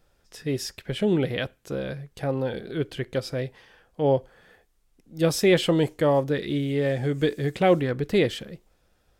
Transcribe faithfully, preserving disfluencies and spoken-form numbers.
personlighet kan uttrycka sig. Och jag ser så mycket av det i hur, hur Claudia beter sig.